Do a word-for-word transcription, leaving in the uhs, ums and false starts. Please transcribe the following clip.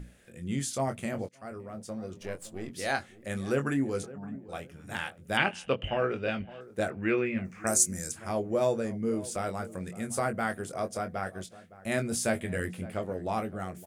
And you saw Campbell try to run some of those jet sweeps. Yeah. And Liberty was like that. That's the part of them that really impressed me, is how well they move sideline from the inside backers, outside backers, and the secondary can cover a lot of ground